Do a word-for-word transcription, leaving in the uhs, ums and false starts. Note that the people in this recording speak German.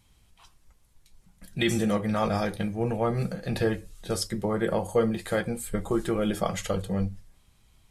Neben den original erhaltenen Wohnräumen enthält das Gebäude auch Räumlichkeiten für kulturelle Veranstaltungen.